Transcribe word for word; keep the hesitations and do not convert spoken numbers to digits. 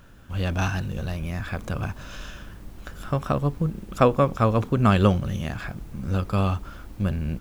พยาบาลหรืออะไรเงี้ยครับแต่ว่าเขาเขาก็พูดเขาก็เขาก็พูดน้อยลงอะไรเงี้ยครับแล้วก็เหมือน